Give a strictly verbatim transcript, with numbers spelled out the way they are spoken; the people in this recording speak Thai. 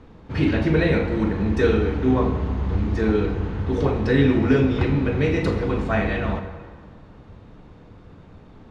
ผิดแล้วที่ไม่เล่นกับกูเนี่ยมึงเจอด้วงมึงเจอทุกคนจะได้รู้เรื่องนี้มันไม่ได้จบแค่บนไฟแน่นอน